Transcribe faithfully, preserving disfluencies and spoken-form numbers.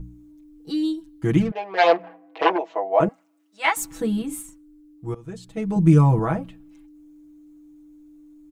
E. Good evening, ma'am. Table for one? Yes, please. Will this table be all right?